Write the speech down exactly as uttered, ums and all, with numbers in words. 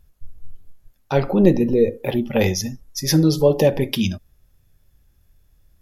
Alcune delle riprese si sono svolte a Pechino.